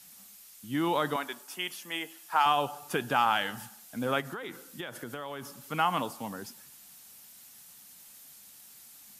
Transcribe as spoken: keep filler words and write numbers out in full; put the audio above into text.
You are going to teach me how to dive. And they're like, great, yes, because they're always phenomenal swimmers.